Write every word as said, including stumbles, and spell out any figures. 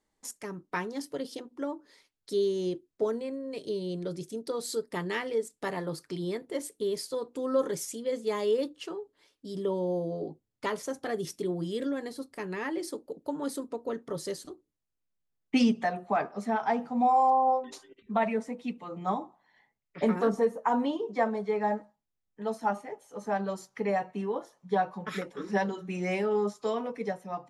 campañas, por ejemplo, que ponen en los distintos canales para los clientes, eso tú lo recibes ya hecho y lo calzas para distribuirlo en esos canales o co- cómo es un poco el proceso? Sí, tal cual. O sea, hay como varios equipos, ¿no? Ajá, Entonces, a mí ya me llegan los assets, o sea, los creativos ya completos, o sea, los videos, todo lo que ya se va a